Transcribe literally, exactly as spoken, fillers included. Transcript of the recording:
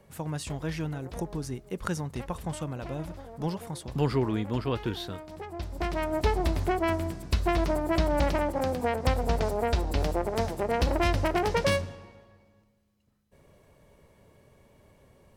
Formation régionale proposée et présentée par François Malabave. Bonjour François. Bonjour Louis, bonjour à tous.